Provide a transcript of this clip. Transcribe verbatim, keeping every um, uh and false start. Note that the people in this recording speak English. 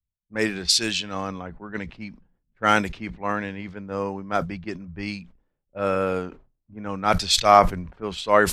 made a decision on, like, we're going to keep trying to keep learning, even though we might be getting beat, uh, you know, not to stop and feel sorry for